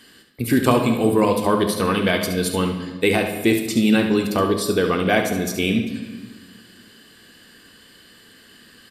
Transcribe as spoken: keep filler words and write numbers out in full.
If you're talking overall targets to running backs in this one, they had fifteen, I believe, targets to their running backs in this game.